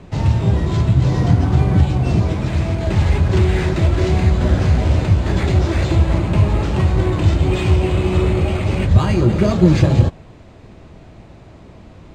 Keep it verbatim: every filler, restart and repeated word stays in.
Vai o Jogo Center.